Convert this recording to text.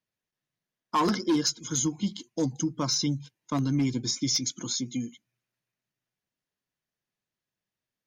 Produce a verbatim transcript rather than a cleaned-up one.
Allereerst verzoek ik om toepassing van de medebeslissingsprocedure.